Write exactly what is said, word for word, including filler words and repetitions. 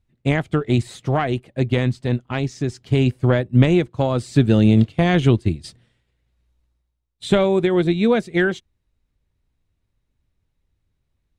after a strike against an ISIS-K threat may have caused civilian casualties. So there was a U S airstrike